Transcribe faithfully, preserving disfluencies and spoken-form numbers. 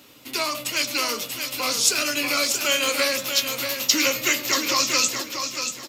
The prisoners, the Saturday night's main event to the victor goes the